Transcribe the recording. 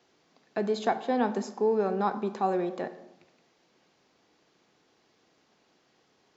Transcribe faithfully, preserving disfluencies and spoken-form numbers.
A disruption of the school will not be tolerated.